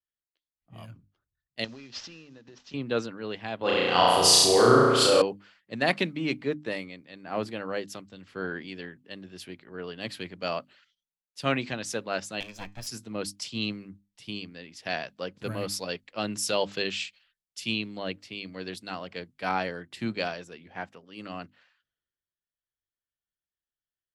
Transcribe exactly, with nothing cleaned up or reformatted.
Yeah. Um, and we've seen that this team doesn't really have like an alpha scorer. So, and that can be a good thing. And, and I was going to write something for either end of this week or early next week about Tony kind of said last night, he's like, this is the most team team that he's had, like the right. most like unselfish team, like team where there's not like a guy or two guys that you have to lean on.